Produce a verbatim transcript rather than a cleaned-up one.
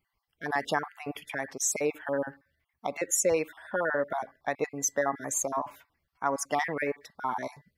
and I jumped in to try to save her. I did save her, but I didn't spare myself. I was gang raped by